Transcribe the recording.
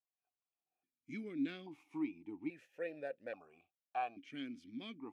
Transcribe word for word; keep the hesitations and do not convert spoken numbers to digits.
You are now free to reframe that memory and transmogrify